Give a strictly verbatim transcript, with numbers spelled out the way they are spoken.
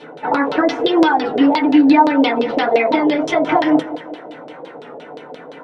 Our first thing was we had to be yelling at each other. Then they said, cousin,